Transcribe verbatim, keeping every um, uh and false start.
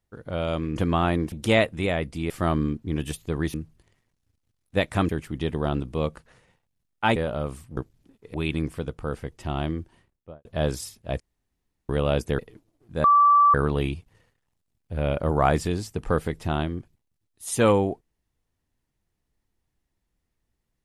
um, to mind. Get the idea from, you know, just the recent that come research we did around the book. Idea of waiting for the perfect time, but as I realized, there that rarely uh, arises the perfect time. So